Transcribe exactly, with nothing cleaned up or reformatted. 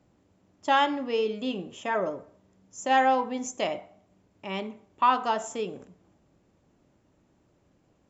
Chan Wei Ling Cheryl Sarah Winstedt and Parga Singh